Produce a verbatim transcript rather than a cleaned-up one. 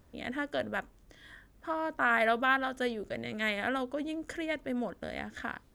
เนี่ยถ้าเกิดแบบพ่อตายแล้วบ้านเราจะอยู่กันยังไงแล้วเราก็ยิ่งเครียดไปหมดเลยอะค่ะ